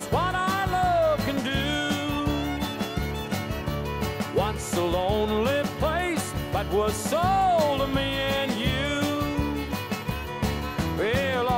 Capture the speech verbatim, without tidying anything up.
what our love can do. Once a lonely place, but was sold to me and you. Well,